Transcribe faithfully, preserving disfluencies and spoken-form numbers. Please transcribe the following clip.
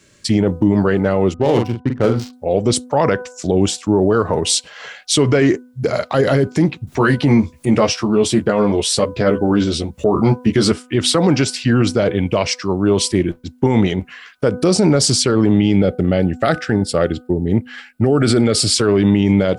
seeing a boom right now as well, just because all this product flows through a warehouse. So they, I, I think breaking industrial real estate down in those subcategories is important, because if, if someone just hears that industrial real estate is booming, that doesn't necessarily mean that the manufacturing side is booming, nor does it necessarily mean that